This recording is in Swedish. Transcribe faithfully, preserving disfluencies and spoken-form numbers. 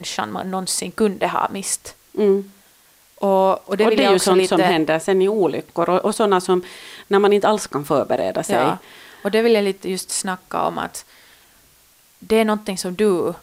människan man någonsin kunde ha mist. Mm. Och, och det, och det är ju sånt lite... som händer sen i olyckor och, och sådana som när man inte alls kan förbereda sig. Ja. Och det vill jag lite just snacka om att det är någonting som du